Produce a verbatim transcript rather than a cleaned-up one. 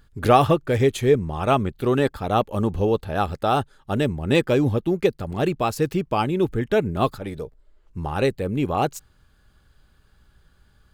ગ્રાહક કહે છે, મારા મિત્રોને ખરાબ અનુભવો થયા હતા અને મને કહ્યું હતું કે તમારી પાસેથી પાણીનું ફિલ્ટર ન ખરીદો. મારે તેમની વાત